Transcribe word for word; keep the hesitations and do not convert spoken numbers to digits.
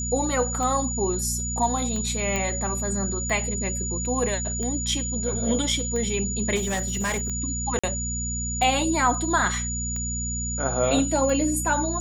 O meu campus, como a gente estava fazendo técnico em aquicultura, um tipo do- um Aham, dos tipos de empreendimento de maricultura é em alto mar. aham. Então eles estavam